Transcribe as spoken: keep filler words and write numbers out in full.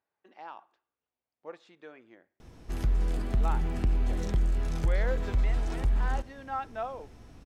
out. What is she doing here? Line. Where the men went, I do not know.